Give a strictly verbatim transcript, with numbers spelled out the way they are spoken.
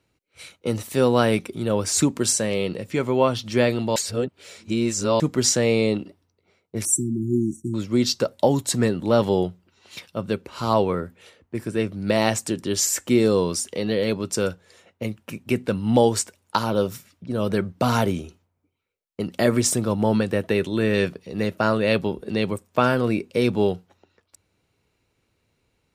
and feel like, you know, a Super Saiyan. If you ever watched Dragon Ball Z, he's a Super Saiyan. It's someone who's reached the ultimate level of their power because they've mastered their skills and they're able to and get the most out of, you know, their body in every single moment that they live, and they finally able and they were finally able